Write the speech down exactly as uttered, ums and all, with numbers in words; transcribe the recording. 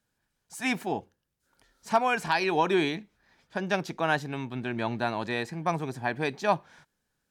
쓰리 포 삼월 사일 월요일 현장 직관하시는 분들 명단 어제 생방송에서 발표했죠?